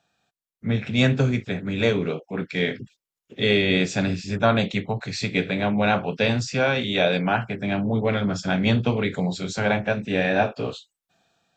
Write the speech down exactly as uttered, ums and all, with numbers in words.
mil quinientos y tres mil euros, porque eh, se necesitan equipos que sí, que tengan buena potencia y además que tengan muy buen almacenamiento, porque como se usa gran cantidad de datos,